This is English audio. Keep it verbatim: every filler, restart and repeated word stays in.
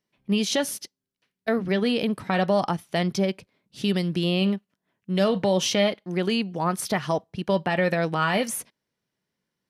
And he's just a really incredible, authentic human being. No bullshit, really wants to help people better their lives.